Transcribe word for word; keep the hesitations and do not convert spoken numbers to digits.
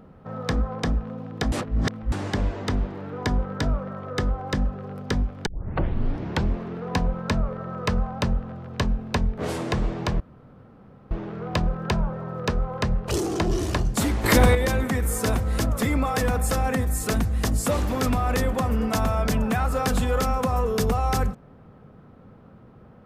Тихая львица, ты моя царица, сок твой марихуана меня зачаровала.